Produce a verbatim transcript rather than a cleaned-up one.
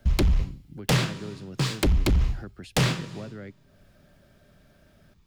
from which kind of goes in with her, her perspective, whether I